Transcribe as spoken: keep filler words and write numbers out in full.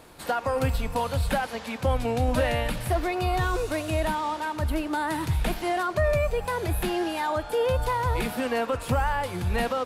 Stop or reaching for the stars and keep on moving. So bring it on, bring it on, I'm a dreamer. If you don't believe you come and see me, I will teach you. If you never try, you never